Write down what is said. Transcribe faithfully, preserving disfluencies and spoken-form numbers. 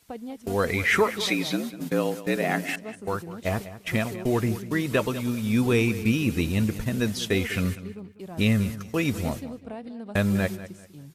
For a short season, Bill did actually work at Channel forty-three W U A B, the independent station in Cleveland. And